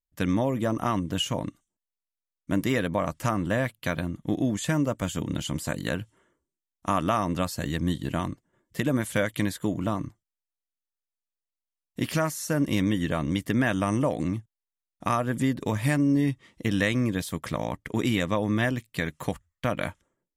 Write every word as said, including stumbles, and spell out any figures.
heter Morgan Andersson. Men det är det bara tandläkaren och okända personer som säger. Alla andra säger Myran, till och med fröken i skolan. I klassen är Myran mittemellan lång. Arvid och Henny är längre såklart och Eva och Melker kortare.